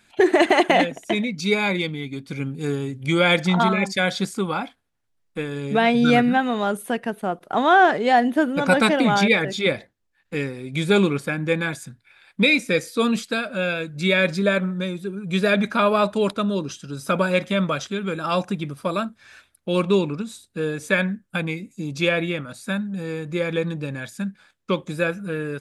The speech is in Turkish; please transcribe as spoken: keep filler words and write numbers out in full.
Ee, seni ciğer yemeye götürürüm. Ee, Güvercinciler Aa, Çarşısı var. Ee, ben Adana'da. yemem ama sakatat. Ama yani tadına Sakatat bakarım değil, ciğer artık. ciğer. Ee, güzel olur, sen denersin. Neyse, sonuçta e, ciğerciler mevzu, güzel bir kahvaltı ortamı oluştururuz. Sabah erken başlıyor, böyle altı gibi falan orada oluruz. Ee, sen hani e, ciğer yemezsen e, diğerlerini denersin. Çok güzel